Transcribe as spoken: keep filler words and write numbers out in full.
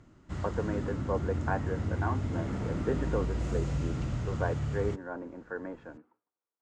Automated public address announcements and digital display schemes provide train running information.